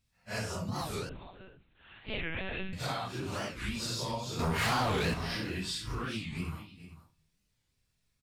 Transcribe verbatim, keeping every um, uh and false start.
As a muffin. Captain like pizza sauce and a power is screaming.